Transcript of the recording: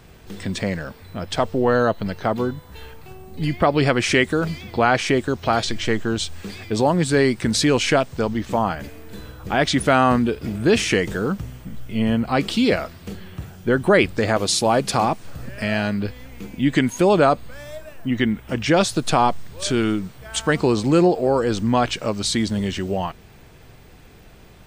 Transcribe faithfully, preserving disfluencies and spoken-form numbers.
container. Uh, Tupperware up in the cupboard. You probably have a shaker, glass shaker, plastic shakers. As long as they can seal shut, they'll be fine. I actually found this shaker in IKEA. They're great. They have a slide top, and you can fill it up. You can adjust the top to sprinkle as little or as much of the seasoning as you want.